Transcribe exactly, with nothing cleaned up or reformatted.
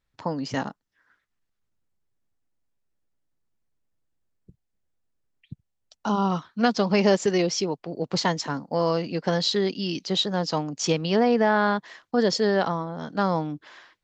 碰一下。啊，那种回合制的游戏我不我不擅长，我有可能是一就是那种解谜类的啊，或者是呃那种